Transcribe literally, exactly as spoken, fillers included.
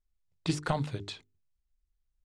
discomfort.